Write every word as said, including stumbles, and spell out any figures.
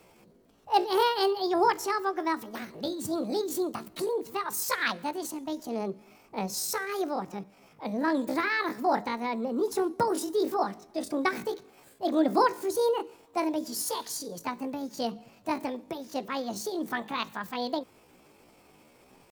En, en, en je hoort zelf ook wel van, ja, leasing, leasing, dat klinkt wel saai. Dat is een beetje een, een saai woord, een, een langdradig woord, dat, een, niet zo'n positief woord. Dus toen dacht ik, ik moet een woord verzinnen dat een beetje sexy is. Dat een beetje, dat een beetje waar je zin van krijgt, waarvan je denkt...